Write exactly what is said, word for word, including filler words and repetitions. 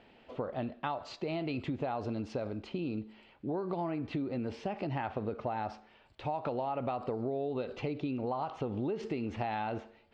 for an outstanding two thousand seventeen. We're going to, in the second half of the class, talk a lot about the role that taking lots of listings has